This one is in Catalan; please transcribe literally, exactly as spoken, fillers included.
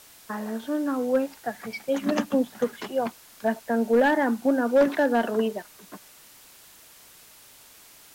A la zona oest existeix una construcció rectangular amb una volta derruïda.